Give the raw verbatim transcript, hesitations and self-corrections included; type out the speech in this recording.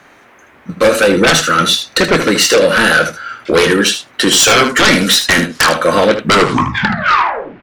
Buffet restaurants typically still have waiters to serve drinks and alcoholic beverages.